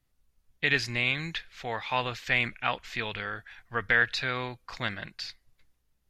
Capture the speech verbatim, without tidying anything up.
It is named for Hall of Fame outfielder Roberto Clemente.